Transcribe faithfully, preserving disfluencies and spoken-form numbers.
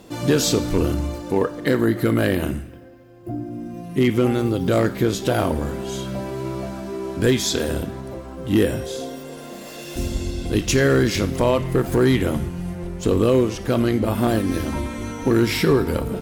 discipline for every command. Even in the darkest hours, they said yes. They cherished and fought for freedom, so those coming behind them were assured of it.